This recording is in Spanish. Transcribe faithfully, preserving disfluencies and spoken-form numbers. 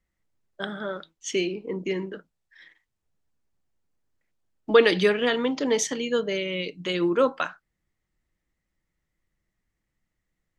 Ajá, sí, entiendo. Bueno, yo realmente no he salido de, de Europa.